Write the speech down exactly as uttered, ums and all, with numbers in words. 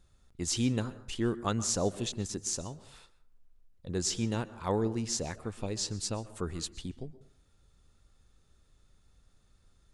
Is he not pure unselfishness itself? And does he not hourly sacrifice himself for his people?